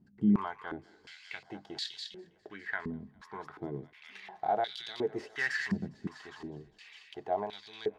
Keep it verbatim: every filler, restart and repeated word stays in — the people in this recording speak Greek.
κλίμακα κατοίκησης που είχαμε στην Επιφάνεια. Άρα κοιτάμε τις σχέσεις μεταξύ οικισμών. Κοιτάμε να δούμε